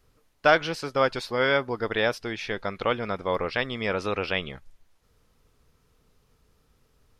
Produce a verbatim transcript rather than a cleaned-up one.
Также создавать условия, благоприятствующие контролю над вооружениями и разоружению.